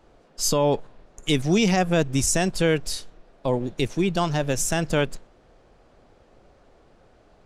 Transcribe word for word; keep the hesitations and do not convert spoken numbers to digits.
So if we have a decentered, or if we don't have a centered